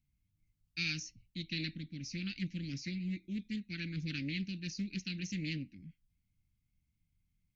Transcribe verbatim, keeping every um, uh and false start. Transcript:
A S y que le proporciona información muy útil para el mejoramiento de su establecimiento.